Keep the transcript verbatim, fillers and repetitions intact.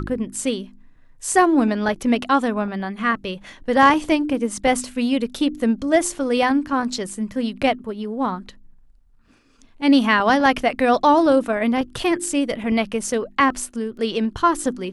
couldn't see. Some women like to make other women unhappy, but I think it is best for you to keep them blissfully unconscious until you get what you want. Anyhow, I like that girl all over, and I can't see that her neck is so absolutely impossibly